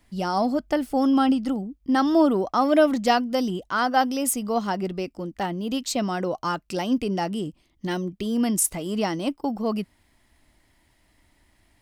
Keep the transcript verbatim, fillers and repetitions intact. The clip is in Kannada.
ಯಾವ್ ಹೊತ್ತಲ್ಲ್ ಫೋನ್ ಮಾಡಿದ್ರೂ ನಮ್ಮೋರು ಅವ್ರವ್ರ್ ಜಾಗ್ದಲ್ಲಿ ಆಗಾಗ್ಲೇ ಸಿಗೋ ಹಾಗಿರ್ಬೇಕೂಂತ ನಿರೀಕ್ಷೆ ಮಾಡೋ ಆ ಕ್ಲೈಂಟಿಂದಾಗಿ ನಮ್ ಟೀಮಿನ್ ಸ್ಥೈರ್ಯನೇ ಕುಗ್ಗ್‌ಹೋಗಿತ್ತು.